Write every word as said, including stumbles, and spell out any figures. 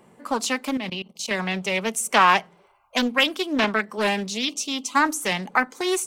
Agriculture Committee Chairman David Scott and Ranking Member Glenn G T Thompson are pleased